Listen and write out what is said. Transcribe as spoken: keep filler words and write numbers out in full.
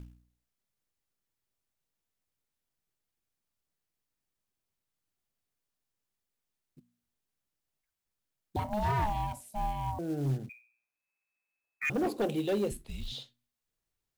La mía es... Eh... Vámonos con Lilo y Stitch.